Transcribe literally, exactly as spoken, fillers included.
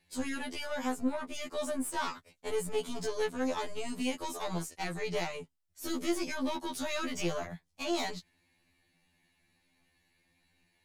Toyota dealer has more vehicles in stock and is making delivery on new vehicles almost every day. So visit your local Toyota dealer and